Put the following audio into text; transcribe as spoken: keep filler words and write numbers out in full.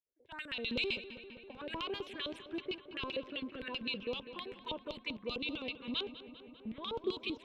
हामीले पुरानो सांस्कृतिक कार्यक्रम प्रणाली रोकथाम कटौती गरिरहेकोमा म दुखी